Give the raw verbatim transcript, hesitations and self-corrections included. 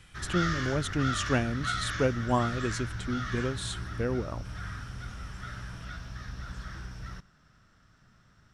Eastern and western strands spread wide as if to bid us farewell.